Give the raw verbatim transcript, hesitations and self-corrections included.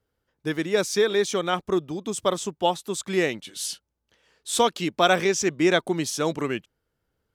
deveria selecionar produtos para supostos clientes. Só que, para receber a comissão prometida,